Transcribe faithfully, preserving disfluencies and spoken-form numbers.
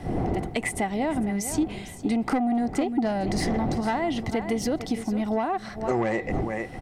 peut-être extérieure, mais aussi d'une communauté, de, de son entourage, peut-être des autres qui font miroir. Ouais, ouais.